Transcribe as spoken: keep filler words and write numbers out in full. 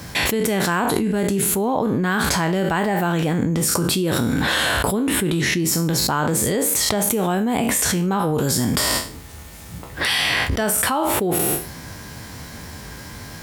wird der Rat über die Vor- und Nachteile beider Varianten diskutieren. Grund für die Schließung des Bades ist, dass die Räume extrem marode sind. Das Kaufhof